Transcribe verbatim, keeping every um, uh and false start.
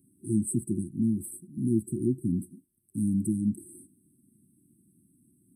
he shifted up north, moved to Auckland, and um,